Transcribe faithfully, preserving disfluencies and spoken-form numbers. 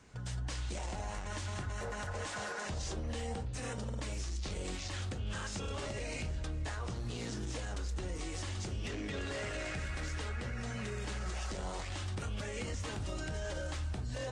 Some little time makes us change. We pass away, thousand years of time and space. So emulate, stumbling under the stars. Not praying stuff for love.